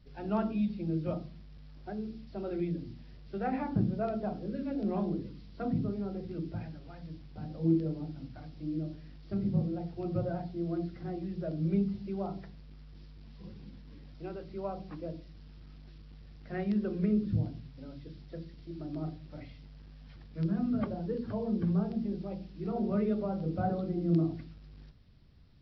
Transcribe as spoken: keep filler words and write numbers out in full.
and not eating as well, and some other reasons. So that happens without a doubt. There's nothing wrong with it. Some people, you know, they feel bad. Why is it bad? Oh, dear, whilst I'm fasting, you know. Some people, like one brother asked me once, can I use the mint siwak? You know the siwak you get? Can I use the mint one? You know, just, just to keep my mouth fresh. Remember that this whole month is like, you don't worry about the bad odor in your mouth.